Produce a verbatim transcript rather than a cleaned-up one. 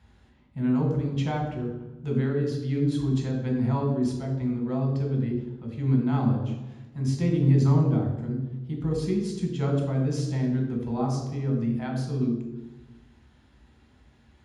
In an opening chapter, the various views which have been held respecting the relativity of human knowledge, and stating his own doctrine, he proceeds to judge by this standard the philosophy of the absolute